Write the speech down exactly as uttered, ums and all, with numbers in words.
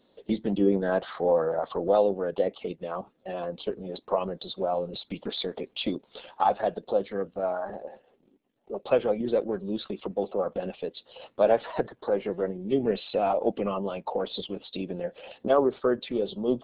He's been doing that for uh, for well over a decade now, and certainly is prominent as well in the speaker circuit too. I've had the pleasure of, uh, well, pleasure, I'll use that word loosely for both of our benefits, but I've had the pleasure of running numerous uh, open online courses with Steve, and they're now referred to as MOOC